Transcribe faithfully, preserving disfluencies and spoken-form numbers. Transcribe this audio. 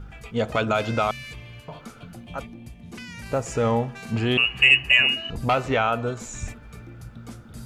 e a qualidade da adaptação de baseadas